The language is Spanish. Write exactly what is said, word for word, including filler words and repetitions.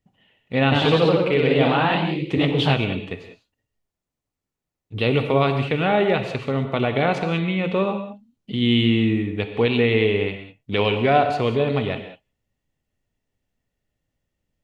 Eran solo porque veía mal y tenía que usar lentes. Y ahí los papás dijeron, ah, ya, se fueron para la casa con el niño todo. Y después le, le volvió a- se volvió a desmayar.